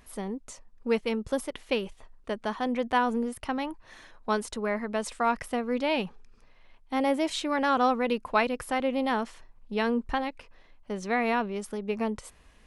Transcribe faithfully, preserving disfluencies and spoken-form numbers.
Vincent, with implicit faith that the hundred thousand is coming, wants to wear her best frocks every day. And as if she were not already quite excited enough, young Pennock has very obviously begun to...